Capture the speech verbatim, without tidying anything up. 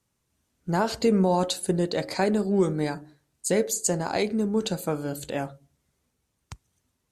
Nach dem Mord findet er keine Ruhe mehr, selbst seine eigene Mutter verwirft er.